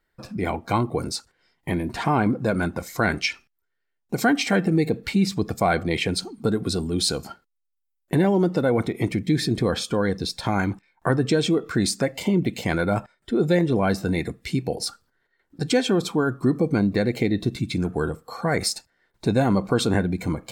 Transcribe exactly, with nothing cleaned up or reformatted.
the Algonquins, and in time that meant the French. The French tried to make a peace with the Five Nations, but it was elusive. An element that I want to introduce into our story at this time are the Jesuit priests that came to Canada to evangelize the native peoples. The Jesuits were a group of men dedicated to teaching the word of Christ. To them, a person had to become a